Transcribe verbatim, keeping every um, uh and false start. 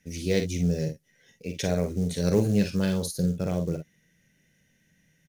wiedźmy i czarownice również mają z tym problem.